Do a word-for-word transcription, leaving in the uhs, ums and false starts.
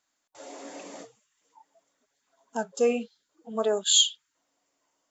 а ты умрешь